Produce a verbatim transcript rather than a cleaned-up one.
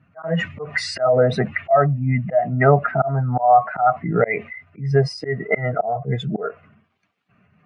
Scottish booksellers argued that no common law copyright existed in an author's work.